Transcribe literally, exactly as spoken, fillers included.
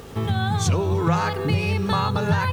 So rock me, mama, like